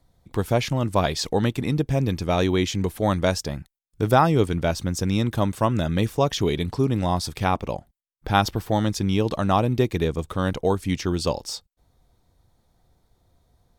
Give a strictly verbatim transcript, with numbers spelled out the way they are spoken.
professional advice, or make an independent evaluation before investing. The value of investments and the income from them may fluctuate, including loss of capital. Past performance and yield are not indicative of current or future results.